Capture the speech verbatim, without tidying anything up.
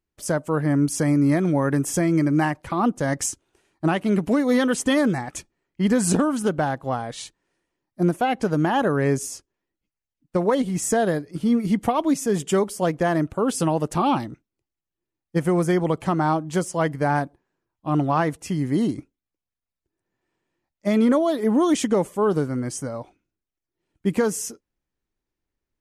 upset for him saying the N-word and saying it in that context. And I can completely understand that. He deserves the backlash. And the fact of the matter is, the way he said it, he, he probably says jokes like that in person all the time. If it was able to come out just like that on live T V. And you know what? It really should go further than this, though. Because